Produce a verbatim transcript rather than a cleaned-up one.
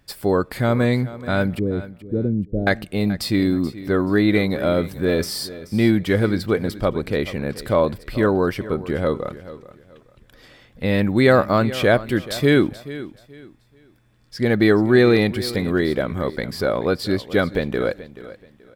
for coming. I'm just getting back into the reading of this new Jehovah's Witness publication. It's called Pure Worship of Jehovah. And we are on chapter two. It's going to be a really interesting read, I'm hoping so. Let's just jump into it.